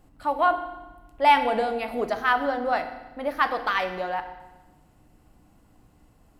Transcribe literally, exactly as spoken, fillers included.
เขาก็แรงกว่าเดิมไงขู่จะฆ่าเพื่อนด้วยไม่ได้ฆ่าตัวตายอย่างเดียวแล้ว